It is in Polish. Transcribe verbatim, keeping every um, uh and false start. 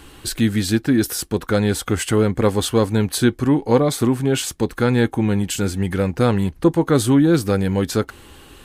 pańskiej wizyty jest spotkanie z Kościołem Prawosławnym Cypru oraz również spotkanie ekumeniczne z migrantami. To pokazuje, zdaniem ojca